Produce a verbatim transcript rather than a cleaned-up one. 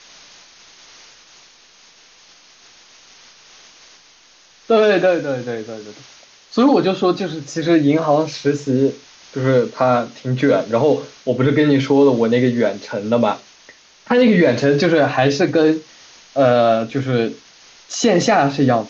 对对对对对对对，所以我就说，就是其实银行实习就是它挺卷，然后我不是跟你说了我那个远程的嘛，它那个远程就是还是跟呃就是线下是一样，